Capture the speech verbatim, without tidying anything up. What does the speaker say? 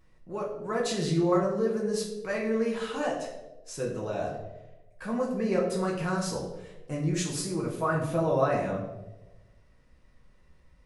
"What wretches you are to live in this beggarly hut," said the lad. "Come with me up to my castle, and you shall see what a fine fellow I am."